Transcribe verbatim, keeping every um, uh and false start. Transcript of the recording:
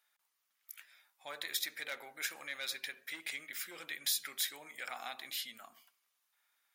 Heute ist die Pädagogische Universität Peking die führende Institution ihrer Art in China.